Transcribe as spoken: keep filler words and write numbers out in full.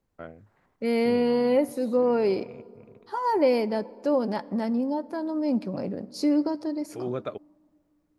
はい。そうなんえー、すですごい。よ。ハーレーだとな、何型の免許がいる中型ですか？大型、